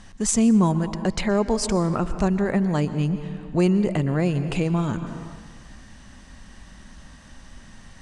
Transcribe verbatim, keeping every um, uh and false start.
The same moment, a terrible storm of thunder and lightning, wind and rain came on.